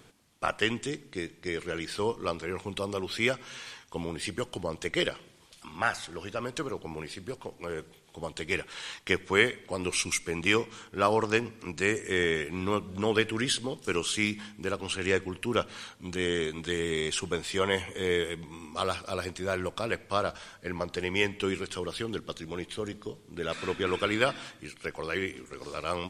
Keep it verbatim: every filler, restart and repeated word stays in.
patente que, que realizó la anterior Junta de Andalucía con municipios como Antequera. Más, lógicamente, pero con municipios como, eh, como Antequera, que fue cuando suspendió la orden de, eh, no, no de turismo, pero sí de la Consejería de Cultura, de, de subvenciones eh, a, las, a las entidades locales para el mantenimiento y restauración del patrimonio histórico de la propia localidad. Y recordáis, recordarán